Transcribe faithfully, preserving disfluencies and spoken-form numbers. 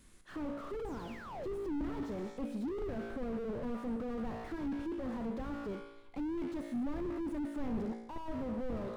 How could I? Just imagine if you were a poor little orphan girl that kind people had adopted, and you had just one bosom friend in all the world,